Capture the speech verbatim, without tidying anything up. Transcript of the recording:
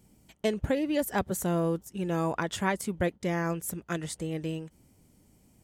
In previous episodes, you know, I tried to break down some understanding